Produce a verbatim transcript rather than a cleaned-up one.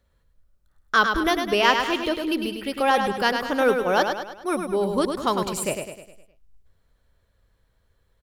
আপোনাক বেয়া খাদ্যখিনি বিক্ৰী কৰা দোকানখনৰ ওপৰত মোৰ বহুত খং উঠিছে।